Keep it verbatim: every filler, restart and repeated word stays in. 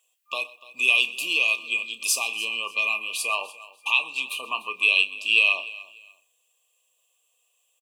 But the idea, you know, you decide you're going to bet on yourself. How did you come up with the idea